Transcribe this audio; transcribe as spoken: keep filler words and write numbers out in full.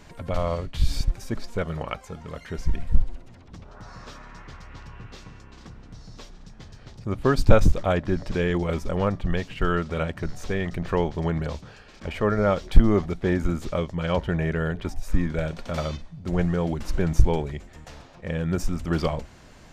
about sixty-seven watts of electricity. So the first test I did today was I wanted to make sure that I could stay in control of the windmill. I shorted out two of the phases of my alternator just to see that um, the windmill would spin slowly, and this is the result.